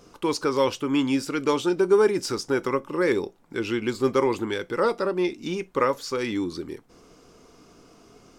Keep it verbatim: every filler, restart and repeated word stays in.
Кто сказал, что министры должны договориться с Network Rail, железнодорожными операторами и профсоюзами?